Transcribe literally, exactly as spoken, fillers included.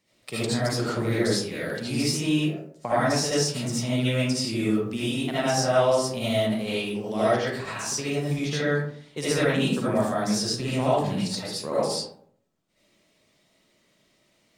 in terms of careers here? Do you see pharmacists continuing to be M S Ls in a larger capacity in the future? Is there a need for more pharmacists to be involved in these types of roles?